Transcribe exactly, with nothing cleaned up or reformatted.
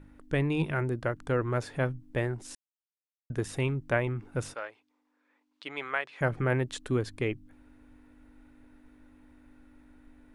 Penny and the doctor must have been at the same time as I. Jimmy might have managed to escape.